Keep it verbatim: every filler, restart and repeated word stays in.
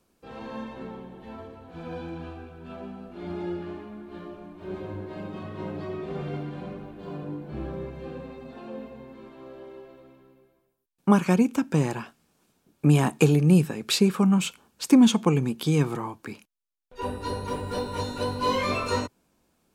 Μαργαρίτα Πέρα, μια Ελληνίδα υψήφωνος στη Μεσοπολεμική Ευρώπη.